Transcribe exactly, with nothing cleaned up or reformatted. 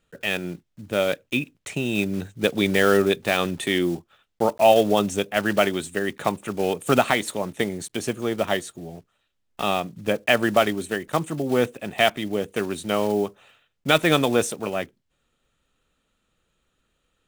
and the eighteen that we narrowed it down to were all ones that everybody was very comfortable for the high school. I'm thinking specifically of the high school, um, that everybody was very comfortable with and happy with. There was no, nothing on the list that were like,